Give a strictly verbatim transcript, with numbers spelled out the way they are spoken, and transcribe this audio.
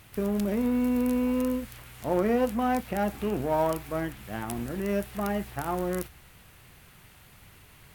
to me. Oh, here's my castle walls burnt down, and here's my tower